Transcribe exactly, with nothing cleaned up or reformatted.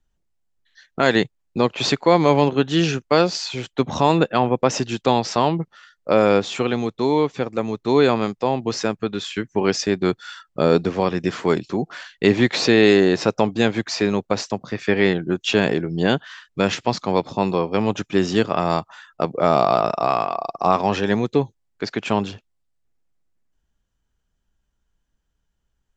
Allez, donc tu sais quoi, moi vendredi, je passe, je vais te prendre et on va passer du temps ensemble euh, sur les motos, faire de la moto et en même temps bosser un peu dessus pour essayer de, euh, de voir les défauts et tout. Et vu que c'est, ça tombe bien, vu que c'est nos passe-temps préférés, le tien et le mien, ben, je pense qu'on va prendre vraiment du plaisir à, à, à, à- à arranger les motos. Qu'est-ce que tu en dis?